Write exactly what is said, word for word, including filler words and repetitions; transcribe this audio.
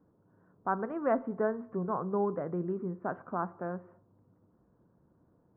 but many residents do not know that they live in such clusters.